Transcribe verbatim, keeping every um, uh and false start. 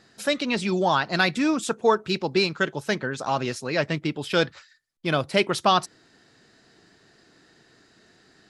thinking as you want. And I do support people being critical thinkers, obviously. I think people should, you know, take responsibility